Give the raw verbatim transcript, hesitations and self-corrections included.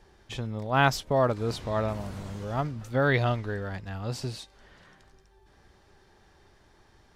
In the last part of this part, I don't remember. I'm very hungry right now. This is